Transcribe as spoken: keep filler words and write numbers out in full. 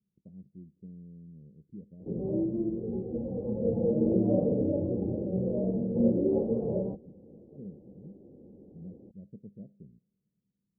science food chain or, or P F S. That's, that's a perception.